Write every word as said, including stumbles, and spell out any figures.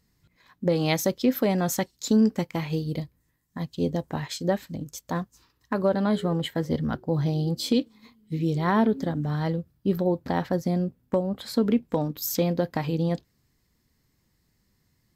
Bem, essa aqui foi a nossa quinta carreira, aqui da parte da frente, tá? Agora, nós vamos fazer uma corrente, virar o trabalho e voltar fazendo ponto sobre ponto, sendo a carreirinha